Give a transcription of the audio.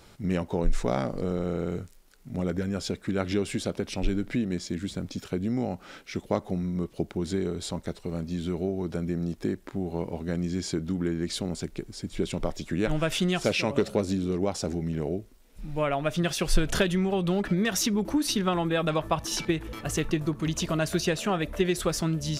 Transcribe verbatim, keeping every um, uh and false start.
Mais encore une fois, euh, moi, la dernière circulaire que j'ai reçue, ça a peut-être changé depuis, mais c'est juste un petit trait d'humour. Je crois qu'on me proposait cent quatre-vingt-dix euros d'indemnité pour organiser cette double élection dans cette, cette situation particulière. On va finir sachant sur... que trois isoloirs, ça vaut mille euros. Voilà, on va finir sur ce trait d'humour donc. Merci beaucoup Sylvain Lambert d'avoir participé à cette hebdo politique en association avec T V soixante-dix